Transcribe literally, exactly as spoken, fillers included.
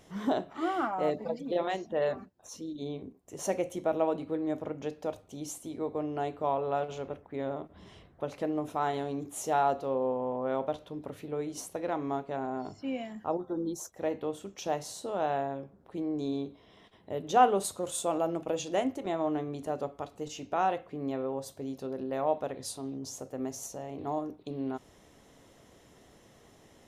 Ah, E bellissimo. praticamente sì, t- sai che ti parlavo di quel mio progetto artistico con i collage, per cui eh, qualche anno fa ho iniziato e ho aperto un profilo Instagram che ha Sì. avuto un discreto successo e quindi eh, già lo scorso, l'anno precedente mi avevano invitato a partecipare, e quindi avevo spedito delle opere che sono state messe in, on- in